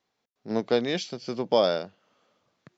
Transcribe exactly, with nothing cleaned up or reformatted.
Ну, конечно, ты тупая.